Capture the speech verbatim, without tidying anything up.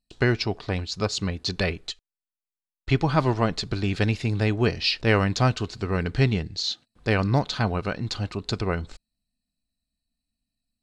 spiritual claims thus made to date. People have a right to believe anything they wish. They are entitled to their own opinions. They are not, however, entitled to their own